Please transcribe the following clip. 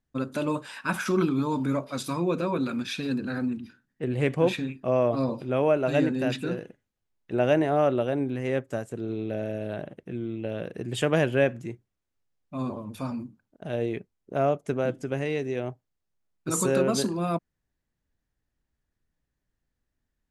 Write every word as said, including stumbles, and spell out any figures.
ولا بتاع اللي هو عارف الشغل اللي هو بيرقص ده، هو ده ولا مش هي دي الأغاني دي؟ الهيب مش هوب، هي. اه اه. اللي هو الاغاني هي دي مش بتاعت كده؟ الاغاني اه الاغاني اللي هي بتاعت ال... ال... اللي شبه الراب دي. اه اه فاهم. ايوه. اه بتبقى بتبقى هي دي اه. أنا بس كنت ب... بسمع